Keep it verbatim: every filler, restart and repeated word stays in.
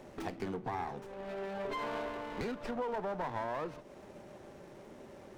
acting the wild. Mutual of Omaha's